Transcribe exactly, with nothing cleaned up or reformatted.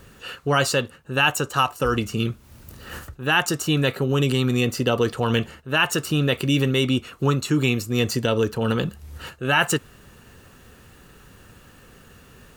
where I said, that's a top thirty team. That's a team that can win a game in the N C double A tournament. That's a team that could even maybe win two games in the N C double A tournament. That's a